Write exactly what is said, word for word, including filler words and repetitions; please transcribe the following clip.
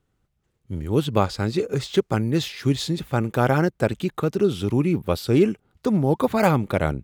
مےٚ اوس باسان ز أسۍ چھ پننس شُرۍ سٕنٛز فنکارانہٕ ترقی خٲطرٕ ضروری وسٲیل تہٕ موقعہٕ فراہم کران۔